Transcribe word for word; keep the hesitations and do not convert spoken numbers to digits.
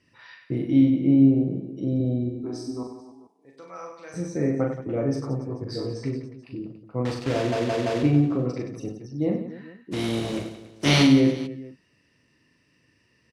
Y y y y, pues, no he tomado clases, eh, particulares con profesores que que con los que hay hay hay hay feeling, con los que te sientes bien, y y